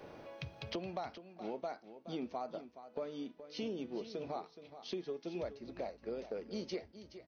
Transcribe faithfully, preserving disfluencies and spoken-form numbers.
中办、国办印发的关于进一步深化税收征管体制改革的意见。